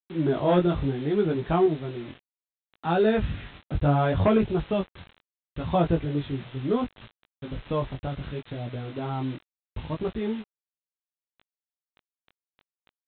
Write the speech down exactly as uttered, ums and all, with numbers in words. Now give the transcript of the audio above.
מאוד אנחנו נהנים מזה מכמה מובנים. א', אתה יכול להתנסות, אתה יכול לתת למישהו הזדמנות, ובסוף אתה תחליט שהבן אדם פחות מתאים.